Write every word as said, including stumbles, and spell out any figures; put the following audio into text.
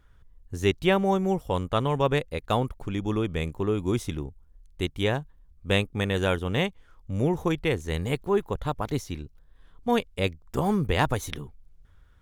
যেতিয়া মই মোৰ সন্তানৰ বাবে একাউণ্ট খুলিবলৈ বেংকলৈ গৈছিলো তেতিয়া বেংক মেনেজাৰজনে মোৰ সৈতে যেনেকৈ কথা পাতিছিল মই একদম বেয়া পাইছিলোঁ।